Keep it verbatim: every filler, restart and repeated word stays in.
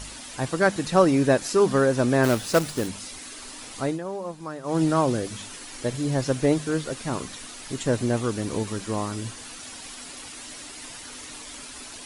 I forgot to tell you that Silver is a man of substance. I know of my own knowledge that he has a banker's account which has never been overdrawn.